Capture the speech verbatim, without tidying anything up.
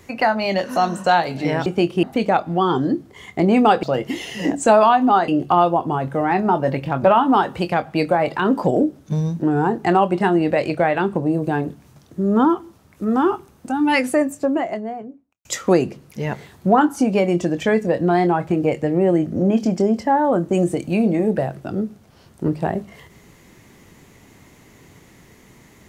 come in at some stage. Yeah. You think he'd pick up one and you might be... Yeah. So I might, I want my grandmother to come, but I might pick up your great uncle, mm. all right, and I'll be telling you about your great uncle, but you're going, no, no, don't make sense to me. And then twig. Yeah. Once you get into the truth of it, and then I can get the really nitty detail and things that you knew about them, okay.